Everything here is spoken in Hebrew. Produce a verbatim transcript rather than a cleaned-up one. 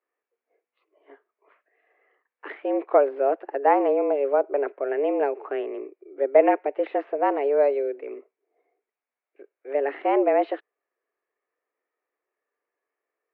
אך עם כל זאת, עדיין היו מריבות בין הפולנים לאוקראינים, ובין הפטיש לסדן היו היהודים. ולכן במשך